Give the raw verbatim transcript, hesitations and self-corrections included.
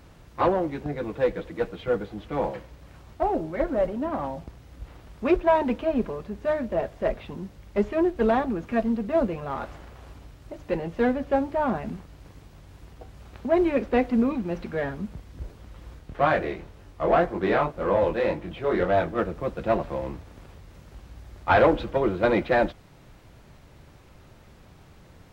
How long do you think it'll take us to get the service installed? Oh, we're ready now. We planned a cable to serve that section as soon as the land was cut into building lots. It's been in service some time. When do you expect to move, Mister Graham? Friday. My wife will be out there all day and can show your man where to put the telephone. I don't suppose there's any chance